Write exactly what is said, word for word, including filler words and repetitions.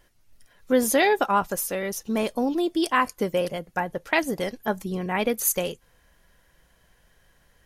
Reserve officers may only be activated by the President of the United States.